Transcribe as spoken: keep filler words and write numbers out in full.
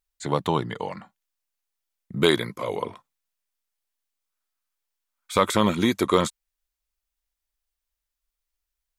Ratkaiseva toimi on Baden-Powell. Saksan liittokansleri